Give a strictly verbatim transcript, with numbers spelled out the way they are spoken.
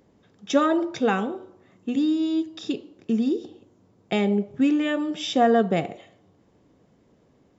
John Clang Lee Kip Lee and William Shellabear